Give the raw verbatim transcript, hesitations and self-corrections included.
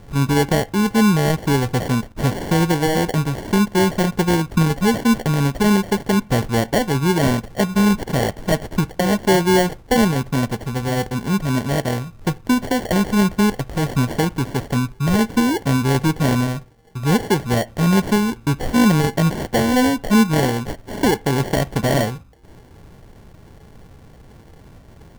Computer even more fuel efficient to save the world and distinctly sensible communications and entertainment system that wherever you want, advanced tech sets keep air service firmly connected to the world in internet level. The features also include a personal safety system, mighty and ready timer. This is where energy, economy and style converge. See it for yourself today.